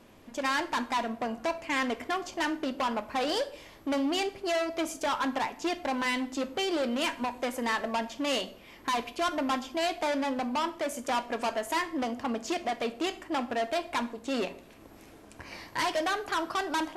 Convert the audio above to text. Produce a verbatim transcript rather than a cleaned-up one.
ច្រើនតាមការរំពឹងទុកថានៅក្នុងឆ្នាំពីរពាន់ម្ភៃនឹងមានភ្ញៀវទេសចរអន្តរជាតិប្រមាណជាពីរលាននាក់មកទេសនាតំបន់ឆ្នេរហើយភ្ជាប់តំបន់ឆ្នេរទៅនឹងតំបន់ទេសចរប្រវត្តិសាស្ត្រនិងធម្មជាតិដទៃទៀតក្នុងប្រទេសកម្ពុជាឯកឧត្តម ថោម ខុន បាន